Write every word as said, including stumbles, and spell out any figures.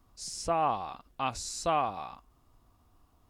さあ、あっさ